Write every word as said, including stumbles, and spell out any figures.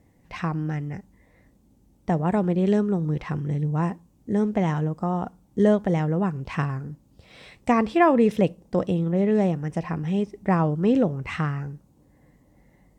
ทำมันอะแต่ว่าเราไม่ได้เริ่มลงมือทำเลยหรือว่าเริ่มไปแล้วแล้วก็เลิกไปแล้วระหว่างทางการที่เรารีเฟล็กตัวเองเรื่อยๆมันจะทำให้เราไม่หลงทาง